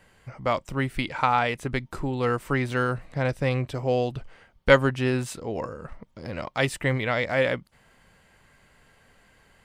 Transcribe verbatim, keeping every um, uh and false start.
about three feet high. It's a big cooler, freezer kind of thing to hold beverages or, you know, ice cream. You know, I, I